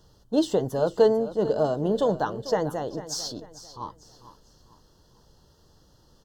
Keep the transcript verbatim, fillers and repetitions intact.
你选择跟这个呃民众党站在一起啊，